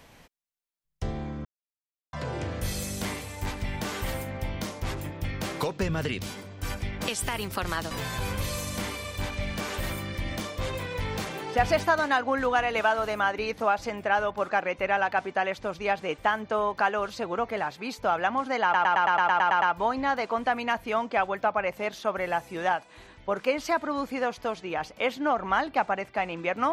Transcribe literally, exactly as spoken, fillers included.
COPE Madrid. Estar informado. Si has estado en algún lugar elevado de Madrid o has entrado por carretera a la capital estos días de tanto calor, seguro que la has visto. Hablamos de la, la, la, la, la boina de contaminación que ha vuelto a aparecer sobre la ciudad. ¿Por qué se ha producido estos días? ¿Es normal que aparezca en invierno?